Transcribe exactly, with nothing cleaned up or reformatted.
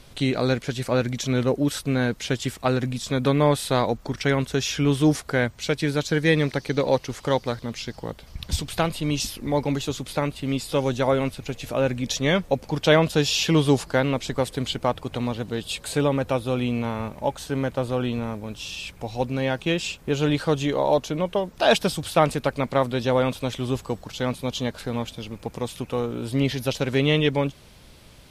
przeciwalergiczne do ustne, przeciwalergiczne do nosa, obkurczające śluzówkę, przeciwzaczerwieniom takie do oczu w kroplach na przykład. Substancje mogą być to substancje miejscowo działające przeciwalergicznie, obkurczające śluzówkę, na przykład w tym przypadku to może być ksylometazolina, oksymetazolina bądź pochodne jakieś. Jeżeli chodzi o oczy, no to też te substancje tak naprawdę działające na śluzówkę, obkurczające naczynia krwionośne, żeby po prostu to zmniejszyć zaczerwienienie bądź